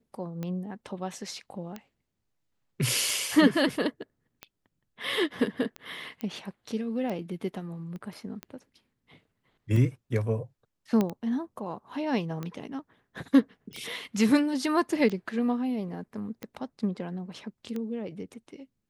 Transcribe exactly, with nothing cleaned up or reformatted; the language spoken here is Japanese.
こうみんな飛ばすし怖い。ひゃっキロぐらい出てたもん、昔乗った時。え、やば。そう。え、なんか、速いな、みたいな。自分の地元より車速いなって思って、パッと見たらなんかひゃっキロぐらい出てて。